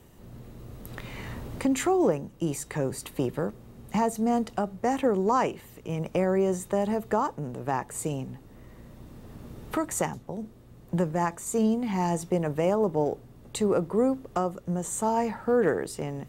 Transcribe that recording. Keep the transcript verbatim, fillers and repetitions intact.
Controlling East Coast fever has meant a better life in areas that have gotten the vaccine. For example, the vaccine has been available to a group of Maasai herders in